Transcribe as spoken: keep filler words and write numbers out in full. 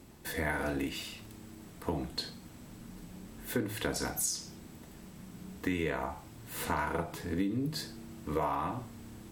Gefährlich. Punkt. Fünfter Satz. Der Fahrtwind war